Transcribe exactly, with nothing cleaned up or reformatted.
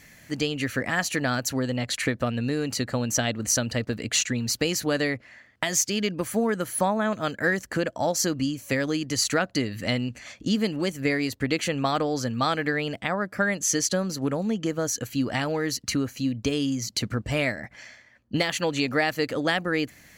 The danger for astronauts were the next trip on the moon to coincide with some type of extreme space weather. As stated before, the fallout on Earth could also be fairly destructive, and even with various prediction models and monitoring, our current systems would only give us a few hours to a few days to prepare. National Geographic elaborates,